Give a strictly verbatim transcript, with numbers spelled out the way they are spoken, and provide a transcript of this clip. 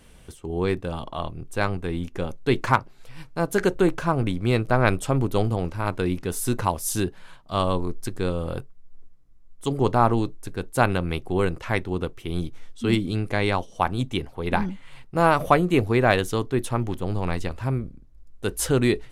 所谓的呃这样的一个对抗。那这个对抗里面，当然川普总统他的一个思考是，呃，这个中国大陆这个占了美国人太多的便宜，所以应该要还一点回来。嗯、那还一点回来的时候，对川普总统来讲，他们的策略